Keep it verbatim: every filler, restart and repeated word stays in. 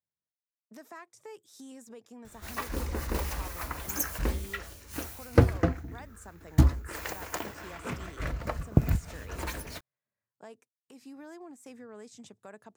The fact that he is making this a hundred percent problem, and he quote unquote read something once about P T S D, and it's a mystery. Like, if you really want to save your relationship, go to couple